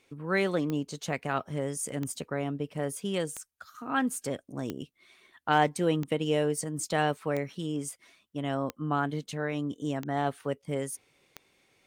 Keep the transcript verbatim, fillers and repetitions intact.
Really need to check out his Instagram because he is constantly uh, doing videos and stuff where he's, you know, monitoring E M F with his